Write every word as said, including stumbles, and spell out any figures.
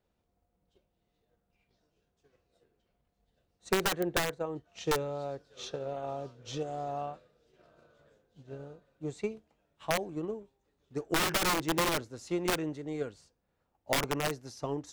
Say that entire sound, ch, ch, ja, ja. You see how, you know, the older engineers, the senior engineers organize the sound